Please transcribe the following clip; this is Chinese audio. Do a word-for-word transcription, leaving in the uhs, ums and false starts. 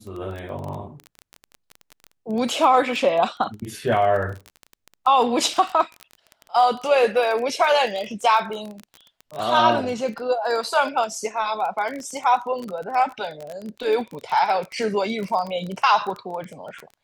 子的那个吗？吴天儿是谁啊？吴谦儿。哦，吴谦儿。哦，对对，吴谦儿在里面是嘉宾。他的那些歌，哎呦，算不上嘻哈吧，反正是嘻哈风格，但他本人对于舞台还有制作艺术方面一塌糊涂，我只能说。